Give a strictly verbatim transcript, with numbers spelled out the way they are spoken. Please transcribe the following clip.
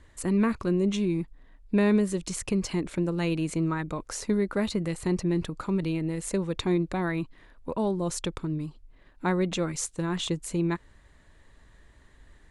and Macklin the Jew. Murmurs of discontent from the ladies in my box, who regretted their sentimental comedy and their silver-toned Barry, were all lost upon me. I rejoiced that I should see Mac